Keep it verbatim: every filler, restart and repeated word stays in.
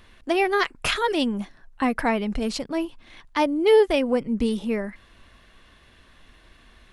"They are not coming!" I cried impatiently. "I knew they wouldn't be here."